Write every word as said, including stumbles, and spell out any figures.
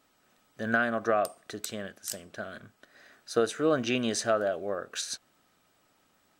the nine will drop to ten at the same time. So it's real ingenious how that works.